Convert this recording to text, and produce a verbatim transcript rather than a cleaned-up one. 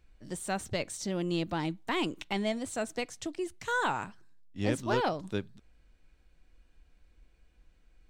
the suspects to a nearby bank, and then the suspects took his car yep, as well. Look, the